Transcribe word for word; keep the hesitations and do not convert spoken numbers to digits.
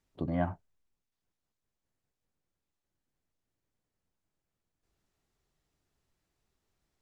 oportunidad.